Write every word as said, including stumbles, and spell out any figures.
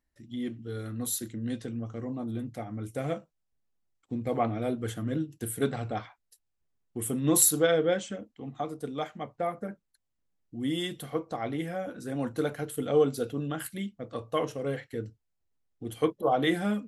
تجيب آه، نص كمية المكرونة اللي انت عملتها، تكون طبعا عليها البشاميل، تفردها تحت. وفي النص بقى يا باشا تقوم حاطط اللحمة بتاعتك، وتحط عليها زي ما قلت لك، هات في الأول زيتون مخلي هتقطعه شرايح كده، وتحطه عليها